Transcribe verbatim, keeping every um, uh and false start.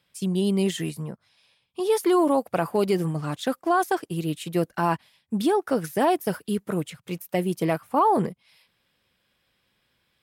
семейной жизнью. Если урок проходит в младших классах и речь идет о белках, зайцах и прочих представителях фауны,